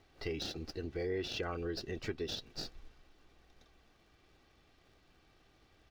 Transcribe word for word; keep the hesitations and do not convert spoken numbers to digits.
interpretations in various genres and traditions.